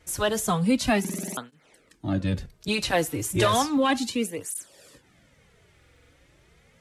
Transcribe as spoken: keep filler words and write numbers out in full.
Sweater song. Who chose this one? I did. You chose this. Yes. Dom, why'd you choose this?